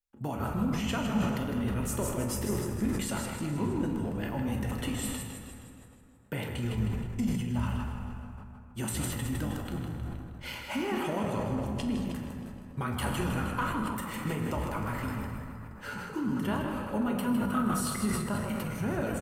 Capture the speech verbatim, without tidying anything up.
Bara att morsan hade velat stoppa en strumpbyxa i munnen på mig om jag inte var tyst. Berglund ylar. Jag sitter vid datorn. Här har jag mitt liv. Man kan göra allt med en datamaskin. Undrar om man kan ansluta ett rör